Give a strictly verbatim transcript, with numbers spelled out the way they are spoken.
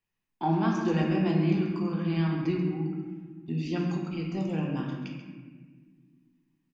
En mars de la même année, le Coréen Daewoo devient propriétaire de la marque.